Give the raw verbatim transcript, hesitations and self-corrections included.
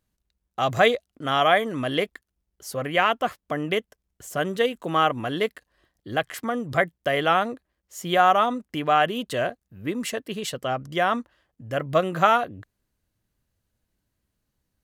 अभय् नारायण् मल्लिक्, स्वर्यातः पण्डित्, सञ्जय् कुमार् मल्लिक्, लक्ष्मण् भट्ट् तैलाङ्ग्, सियाराम् तिवारी च विंशतिः शताब्द्यां दर्भङ्गा